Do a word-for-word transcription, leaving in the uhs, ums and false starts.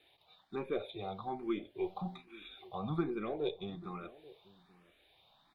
L'affaire fit un grand bruit au Cook, en Nouvelle-Zélande et dans la